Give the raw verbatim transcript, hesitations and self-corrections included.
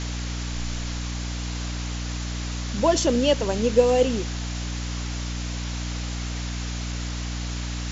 Больше мне этого не говори.